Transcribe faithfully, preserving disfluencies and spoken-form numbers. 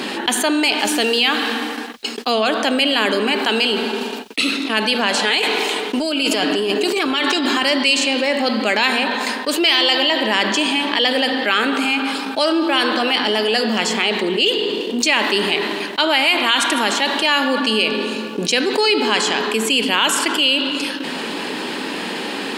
असम में असमिया और तमिलनाडु में तमिल आदि भाषाएं बोली जाती हैं। क्योंकि हमारा जो भारत देश है वह बहुत बड़ा है, उसमें अलग अलग राज्य हैं, अलग अलग प्रांत हैं और उन प्रांतों में अलग अलग भाषाएं बोली जाती हैं। अब वह राष्ट्रभाषा क्या होती है? जब कोई भाषा किसी राष्ट्र के